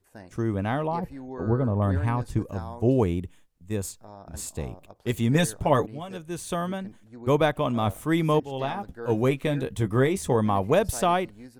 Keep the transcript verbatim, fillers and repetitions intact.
true in our life, but we're going to learn how to avoid this mistake. If you missed part one of this sermon, go back on my free mobile app, Awakened to Grace, or my website,